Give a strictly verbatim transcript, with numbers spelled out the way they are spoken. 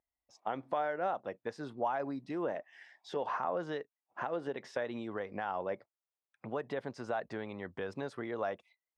I'm fired up. Like, this is why we do it. So how is it, how is it exciting you right now? Like, what difference is that doing in your business where you're like,